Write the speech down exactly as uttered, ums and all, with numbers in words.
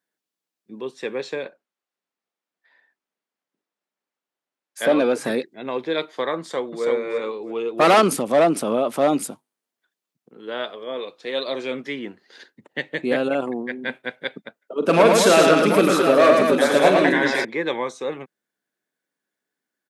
بُص يا باشا أنا استنى قُلت بس هي لك أنا قُلت لك فرنسا و و فرنسا فرنسا بقى فرنسا لأ غلط، هي الأرجنتين. يا لهوي! طب أنت ما قُلتش الأرجنتين في الاختيارات، أنت بتشتغلني عشان كده، ما هو السؤال